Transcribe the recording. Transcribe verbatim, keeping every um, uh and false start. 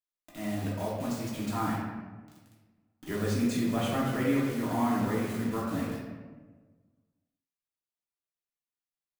and all points of Eastern Time. You're listening to Lush Rhymes Radio here on Radio Free Brooklyn.